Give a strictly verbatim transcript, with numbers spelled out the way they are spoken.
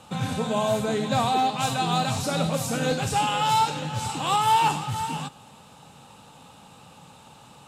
وويلا على رأس الحسن بسان